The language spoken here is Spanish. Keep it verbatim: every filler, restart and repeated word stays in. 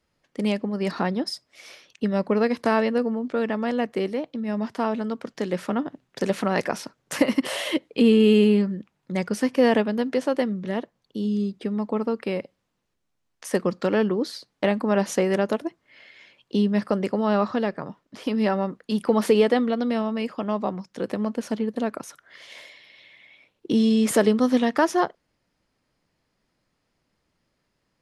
tenía como diez años, y me acuerdo que estaba viendo como un programa en la tele y mi mamá estaba hablando por teléfono, teléfono de casa. Y la cosa es que de repente empieza a temblar y yo me acuerdo que se cortó la luz, eran como las seis de la tarde, y me escondí como debajo de la cama. Y mi mamá, y como seguía temblando, mi mamá me dijo, no, vamos, tratemos de salir de la casa. Y salimos de la casa